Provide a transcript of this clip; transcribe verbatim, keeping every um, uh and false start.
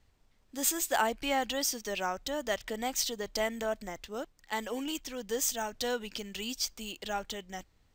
This is the I P address of the router that connects to the ten dot network, and only through this router we can reach the routed network.